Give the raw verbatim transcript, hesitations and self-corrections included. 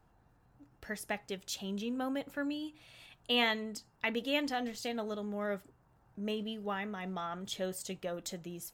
perspective changing moment for me. And I began to understand a little more of maybe why my mom chose to go to these